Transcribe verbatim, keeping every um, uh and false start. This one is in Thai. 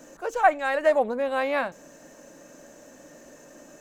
ก็ใช่ไงแล้วใจผมทำยังไงอ่ะ